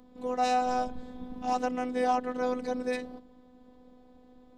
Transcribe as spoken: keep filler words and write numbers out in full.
కూడా ఆదరణ అనేది ఆటో డ్రైవర్లకి అనేది